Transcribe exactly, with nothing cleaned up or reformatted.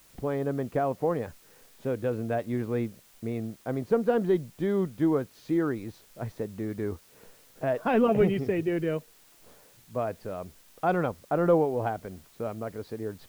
playing them in California. So doesn't that usually mean, I mean, sometimes they do do a series. I said do-do. I love when you say do-do. But um, I don't know. I don't know what will happen, so I'm not going to sit here and